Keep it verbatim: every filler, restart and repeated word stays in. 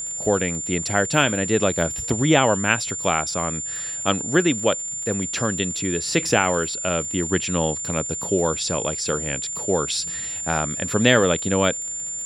recording the entire time. And I did like a three hour masterclass on, on really what then we turned into the six hours of the original kind of the core Sell It Like Sirhan course. Um, and from there, we're like, you know what?